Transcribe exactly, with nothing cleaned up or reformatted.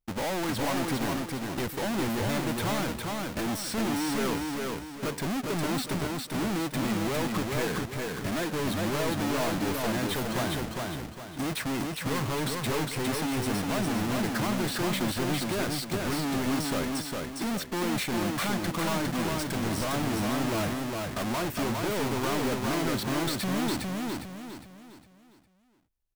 You've always wanted to do, if only you had the time, time, and soon you will. But to make the most of it, you need to be well prepared, and that goes well beyond your financial plan. Each week, your host, Joe Casey, is inviting you into conversations with his guests to bring you insights, inspiration, and practical ideas to design your new life, a life you'll build around what matters most to you.